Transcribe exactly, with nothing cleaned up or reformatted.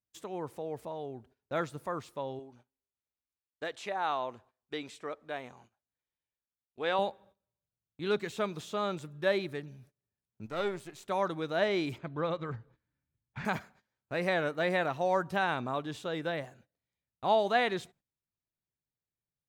restore fourfold. There's the first fold. That child being struck down. Well, you look at some of the sons of David, and those that started with A, brother, they had a, they had a hard time. I'll just say that. All that is